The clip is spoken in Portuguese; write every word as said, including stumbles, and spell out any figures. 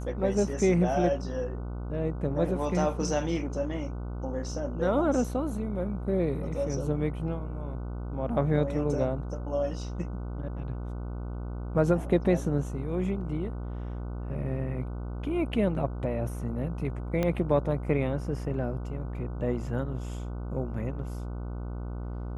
Você mas eu conhecia a fiquei cidade, refletindo. É, então, mas aí eu fiquei voltava com os refletindo. amigos também, conversando, bem Não, era massa. sozinho mesmo, porque, Voltava enfim, os sozinho, amigos não, não moravam em não outro iam lugar, tão, né? tão longe. Era. Mas eu Ah, fiquei cara, pensando assim, hoje em dia, é, quem é que anda a pé assim, né? Tipo, quem é que bota uma criança, sei lá, eu tinha o quê, dez anos ou menos,